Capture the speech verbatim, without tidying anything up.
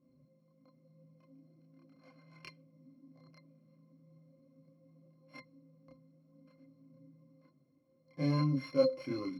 And step two is